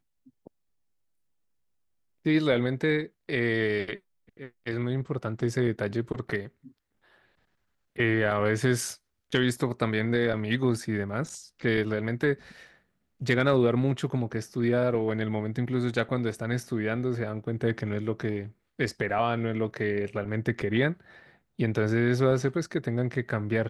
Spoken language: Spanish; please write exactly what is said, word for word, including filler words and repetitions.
Sí, realmente eh, e- es muy importante ese detalle porque eh, a veces yo he visto también de amigos y demás que realmente llegan a dudar mucho como que estudiar o en el momento incluso ya cuando están estudiando se dan cuenta de que no es lo que esperaban, no es lo que realmente querían y entonces eso hace pues que tengan que cambiar